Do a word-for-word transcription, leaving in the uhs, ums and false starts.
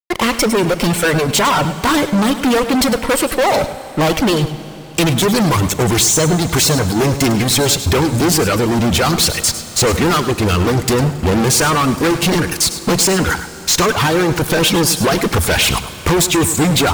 Actively looking for a new job, but might be open to the perfect role, like me. In a given month, over seventy percent of LinkedIn users don't visit other leading job sites. So if you're not looking on LinkedIn, you'll miss out on great candidates like Sandra. Start hiring professionals like a professional. Post your free job